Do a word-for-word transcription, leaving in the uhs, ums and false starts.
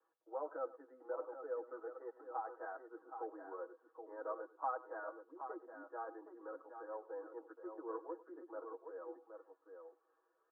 Welcome to the Medical Sales Certification Podcast. This is Colby Wood, and on this podcast, we take a deep dive into medical sales, and in particular, orthopedic medical sales.